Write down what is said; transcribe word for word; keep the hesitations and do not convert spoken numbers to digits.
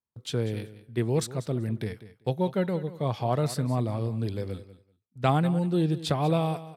వచ్చే డివోర్స్ కథలు వింటే ఒక్కొక్కటి ఒక్కొక్క హారర్ సినిమా లాగా ఉంది లెవెల్. దాని ముందు ఇది చాలా